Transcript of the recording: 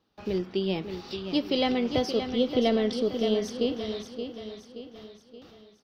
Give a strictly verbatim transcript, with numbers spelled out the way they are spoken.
मिलती है। ये फिलामेंटस होती है, फिलामेंट्स होते हैं इसके।